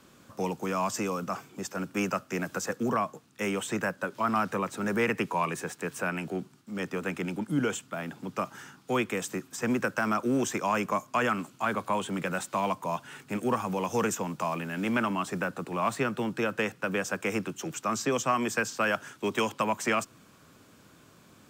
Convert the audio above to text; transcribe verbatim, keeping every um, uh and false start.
polkuja asioita, mistä nyt viitattiin, että se ura ei ole sitä, että aina ajatellaan, että se menee vertikaalisesti, että sä niin kuin meet jotenkin niin kuin ylöspäin, mutta oikeasti se, mitä tämä uusi aika, ajan aikakausi, mikä tästä alkaa, niin urahan voi olla horisontaalinen. Nimenomaan sitä, että tulee asiantuntijatehtäviä, sä kehityt substanssiosaamisessa ja tulet johtavaksi